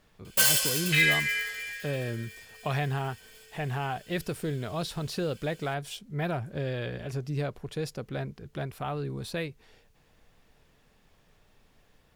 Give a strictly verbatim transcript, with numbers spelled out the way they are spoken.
meget stor enighed om. Øh, og han har, han har efterfølgende også håndteret Black Lives Matter, øh, altså de her protester blandt, blandt farvede i U S A.